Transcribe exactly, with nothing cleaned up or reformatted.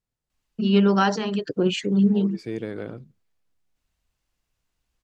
ये लोग आ जाएंगे तो कोई इशू नहीं वो है। भी सही रहेगा यार।